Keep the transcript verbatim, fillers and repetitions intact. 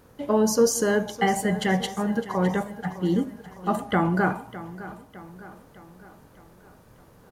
He also served as a judge on the Court of Appeal of Tonga.